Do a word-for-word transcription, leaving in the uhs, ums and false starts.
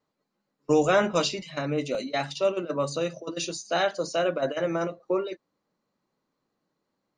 روغن پاشید همه جا، یخچال و لباسای خودشو سر تا سر بدن من و کل